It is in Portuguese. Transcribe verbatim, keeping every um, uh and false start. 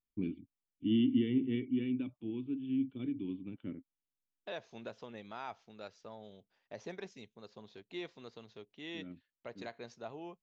mesmo. E, e, e ainda posa de caridoso, né, cara? É, Fundação Neymar, Fundação. É sempre assim, Fundação não sei o quê, Fundação não sei o quê, É, pra tirar a criança da rua.